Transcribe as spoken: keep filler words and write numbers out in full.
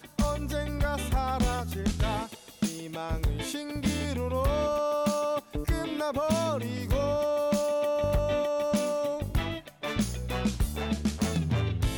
언젠가 사라질까 희망은 신기루로 끝나버리고